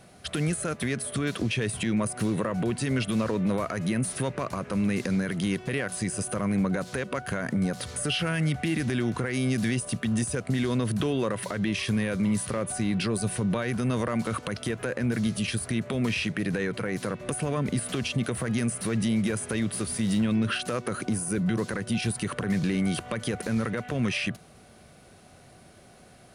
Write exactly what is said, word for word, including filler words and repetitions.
что не соответствует участию Москвы в работе Международного агентства по атомной энергии. Реакции со стороны МАГАТЭ пока нет. США не передали Украине двести пятьдесят миллионов долларов, обещанные администрацией Джозефа Байдена в рамках пакета энергетической помощи, передает Рейтер. По словам источников агентства, деньги остаются в Соединенных Штатах из-за бюрократических промедлений. Пакет энергопомощи